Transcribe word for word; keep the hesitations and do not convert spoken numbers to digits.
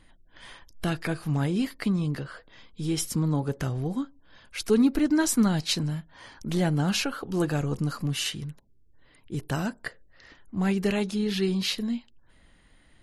так как в моих книгах есть много того, что не предназначено для наших благородных мужчин. Итак, мои дорогие женщины,